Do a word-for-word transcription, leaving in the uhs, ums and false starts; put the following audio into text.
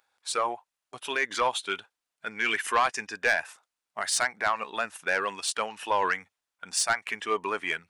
So, utterly exhausted, and nearly frightened to death, I sank down at length there on the stone flooring, and sank into oblivion,